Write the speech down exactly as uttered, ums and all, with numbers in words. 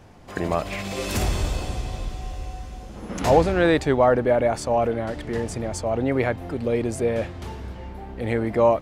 pretty much. I wasn't really too worried about our side and our experience in our side. I knew we had good leaders there in who we got.